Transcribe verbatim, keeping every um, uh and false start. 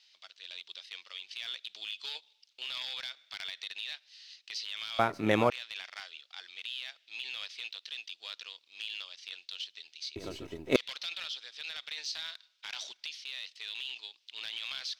parte de la Diputación Provincial, y publicó una obra para la eternidad que se llamaba Memorias de la Radio, Almería, mil novecientos treinta y cuatro a mil novecientos setenta y siete. Eh, por tanto, la Asociación de la Prensa hará justicia este domingo, un año más,